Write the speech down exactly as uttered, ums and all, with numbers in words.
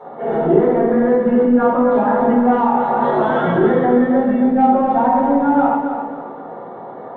एक एमएलए जीतेगा तो चाय देगा, एक एमएलए जीतेगा तो चाय देगा।